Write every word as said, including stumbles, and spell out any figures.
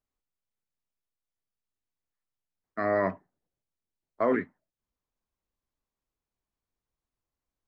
اه، قوي.